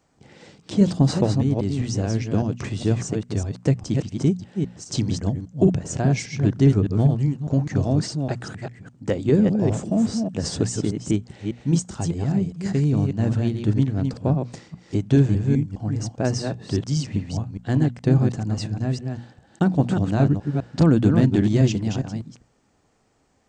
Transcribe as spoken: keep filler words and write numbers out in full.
qui a transformé les usages dans plusieurs secteurs d'activité, stimulant au passage le développement d'une concurrence accrue. D'ailleurs, en France, la société Mistraléa, créée en avril deux mille vingt-trois, est devenue, en l'espace de dix-huit mois, un acteur international incontournable dans le domaine de l'I A générative.